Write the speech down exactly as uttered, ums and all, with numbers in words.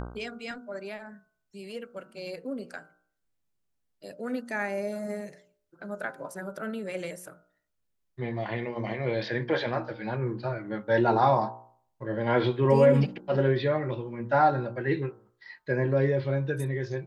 bien, bien podría vivir porque es única. Eh, única es, es otra cosa, es otro nivel eso. Me imagino, me imagino, debe ser impresionante al final, ¿sabes? Ver, ver la lava, porque al final eso tú lo ves Sí, mucho en la televisión, en los documentales, en las películas, tenerlo ahí de frente tiene que ser